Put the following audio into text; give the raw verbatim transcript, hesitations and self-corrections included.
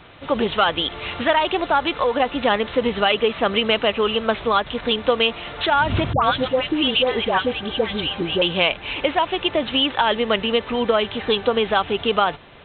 को भिजवा दी। जराये के मुताबिक ओगरा की जानिब से भिजवाई गई समरी में पेट्रोलियम मसनूआत की कीमतों में चार से पाँच फीसद इजाफे की तजवीज़ की गई है। इजाफे की तजवीज़ आलमी मंडी में क्रूड ऑयल की कीमतों में इजाफे के बाद